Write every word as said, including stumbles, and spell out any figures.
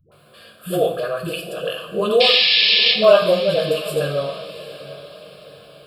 Fåglarna kvittrade, och då några gånger den dikten och